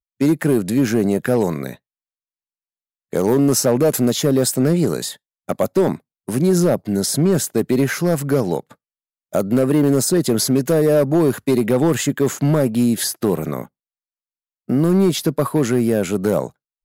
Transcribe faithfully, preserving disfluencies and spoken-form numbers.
перекрыв движение колонны. Колонна солдат вначале остановилась, а потом внезапно с места перешла в галоп, одновременно с этим сметая обоих переговорщиков магией в сторону. Но нечто похожее я ожидал.